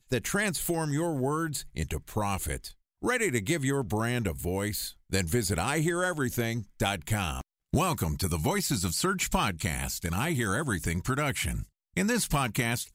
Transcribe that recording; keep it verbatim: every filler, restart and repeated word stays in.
that transform your words into profit. Ready to give your brand a voice? Then visit I hear everything dot com. Welcome to the Voices of Search podcast, an I Hear Everything production. In this podcast,